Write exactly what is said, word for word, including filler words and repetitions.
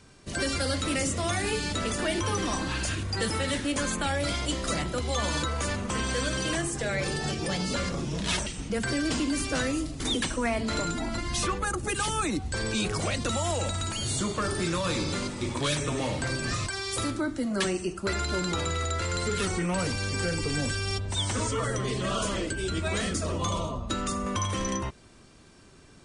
The Filipino Story, ikwento mo. The Filipino Story, ikwento mo. The Filipino Story, ikwento mo. The Filipino Story, ikwento mo. Super Pinoy, ikwento mo. Super Pinoy, ikwento mo. Super Pinoy, ikwento mo. Super Pinoy, ikwento mo. Super Pinoy, ikwento mo.